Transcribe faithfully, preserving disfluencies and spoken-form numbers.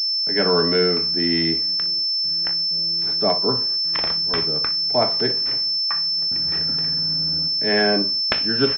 I got to remove the stopper or the plastic, and you're just